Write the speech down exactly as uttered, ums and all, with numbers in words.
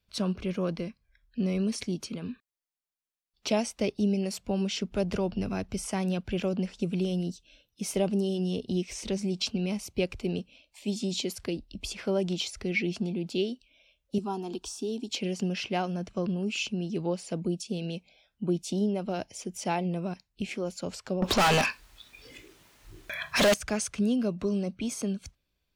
отцом природы, но и мыслителем. Часто именно с помощью подробного описания природных явлений и сравнения их с различными аспектами физической и психологической жизни людей Иван Алексеевич размышлял над волнующими его событиями бытийного, социального и философского плана. Рассказ-книга был написан в